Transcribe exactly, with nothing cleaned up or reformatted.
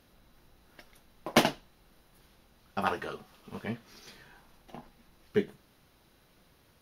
I gotta go. Okay. Big